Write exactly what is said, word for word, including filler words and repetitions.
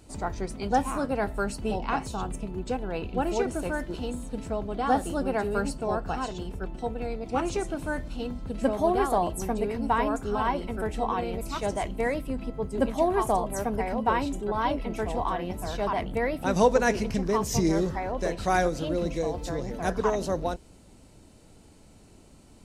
structures intact. Let's look at our first poll question. The axons can regenerate in What is your preferred pain control modality? Let's look at our first thoracotomy for pulmonary metastases. What is your preferred pain control modality? The poll results from the combined live and virtual audience show that very few people do. The poll results from the combined live and virtual audience show that very few. I'm hoping I can convince you that cryo is a really good tool here. Epidurals are one.